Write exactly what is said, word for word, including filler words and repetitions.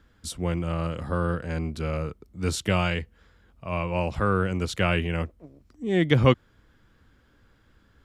when uh, her and uh, this guy, uh, well, her and this guy, you know, you get hooked.